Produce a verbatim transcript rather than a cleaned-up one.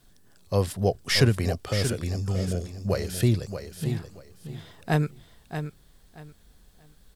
of what should have been a perfectly normal way of feeling. Way of feeling. Yeah. Um, um,